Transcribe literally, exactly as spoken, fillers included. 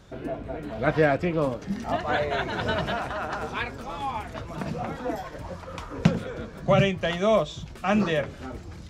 Gracias, chicos. cuarenta y dos, Ander.